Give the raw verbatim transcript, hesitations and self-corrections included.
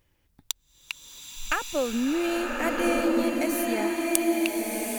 Apel nyui aɖee nye esia.